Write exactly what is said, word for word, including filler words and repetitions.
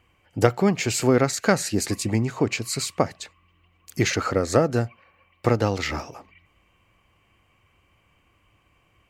Докончи свой рассказ, если тебе не хочется спать». И Шахразада продолжала.